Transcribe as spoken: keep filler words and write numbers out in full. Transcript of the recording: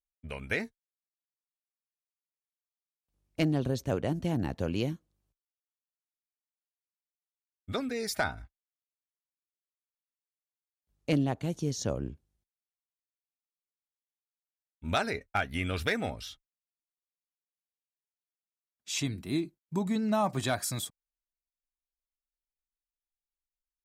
¿Dónde? En el restaurante Anatolia. ¿Dónde está? En la calle Sol. Vale, allí nos vemos. Şimdi bugün ne yapacaksın?